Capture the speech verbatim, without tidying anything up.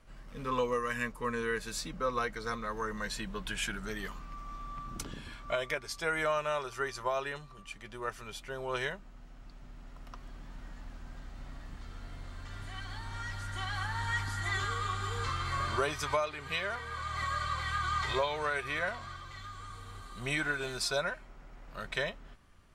In the lower right hand corner there is a seatbelt light because I'm not wearing my seatbelt to shoot a video. Alright, I got the stereo on now. Let's raise the volume, which you can do right from the steering wheel here. Raise the volume here, lower it here, muted in the center, okay?